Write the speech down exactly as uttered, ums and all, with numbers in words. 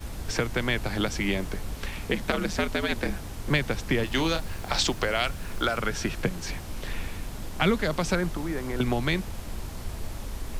Hacerte metas es la siguiente. Establecerte metas, metas te ayuda a superar la resistencia. Algo que va a pasar en tu vida en el momento